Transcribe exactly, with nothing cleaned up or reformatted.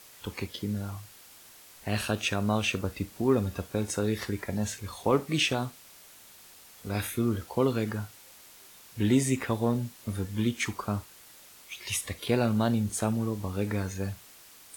תוקקים אליו. היה אחד שאמר שבטיפול המטפל צריך להיכנס לכל פגישה, ואפילו לכל רגע, בלי זיכרון ובלי תשוקה, פשוט להסתכל על מה נמצא מולו ברגע הזה,